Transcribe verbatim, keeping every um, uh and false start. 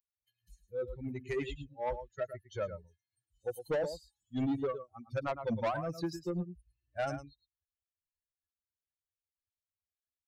uh, communication or traffic channel. Of course, you need an antenna combiner system, and